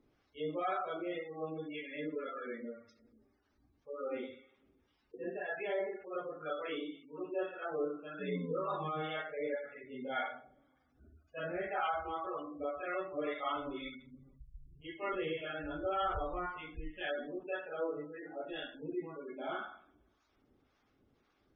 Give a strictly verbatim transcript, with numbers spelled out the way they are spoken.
எவ்வாறு பல்வேறு முன்னுரிமையை நினைவு கூறப்பட வேண்டும் சொல்வதை இந்த அத்தியாயத்தில் கூறப்பட்டுள்ளபடி குருதர் ஒரு தன்னை யோகமாயாக கையாற்றிருக்கின்றார். தன்னிட்ட ஆத்மாக்களும் பக்தர்களும் அவரை காண முடியும். இப்பொழுது தன் நண்பரான பகவான் ஸ்ரீ கிருஷ்ணர் குருதர் அர்ஜுனன் உறுதி கொண்டுவிட்டார்.